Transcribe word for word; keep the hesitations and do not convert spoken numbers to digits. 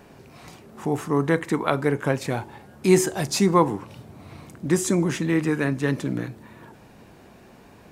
for productive agriculture is achievable. Distinguished ladies and gentlemen,